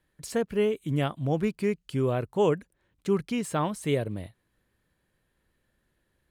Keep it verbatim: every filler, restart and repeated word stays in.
WhatsApp ᱨᱮ ᱤᱧᱟᱹᱜ MobiKwik Q R code ᱪᱩᱲᱠᱤ ᱥᱟᱣ ᱥᱮᱭᱟᱨ ᱢᱮ ᱾